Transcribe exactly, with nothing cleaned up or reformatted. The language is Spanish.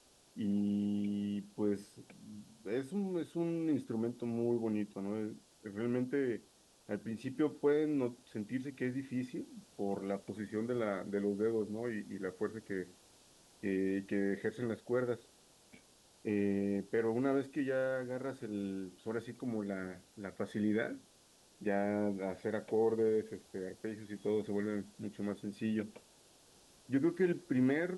Y pues es un, es un instrumento muy bonito, ¿no? Es- realmente al principio pueden no sentirse que es difícil por la posición de, la, de los dedos, ¿no? Y, y la fuerza que, que, que ejercen las cuerdas. Eh, pero una vez que ya agarras el, pues ahora sí como la, la facilidad, ya hacer acordes, este, arpegios y todo se vuelve mucho más sencillo. Yo creo que el primer